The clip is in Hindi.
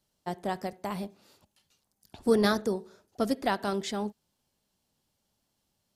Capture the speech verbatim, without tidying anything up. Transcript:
यात्रा करता है। वो ना तो पवित्र आकांक्षाओं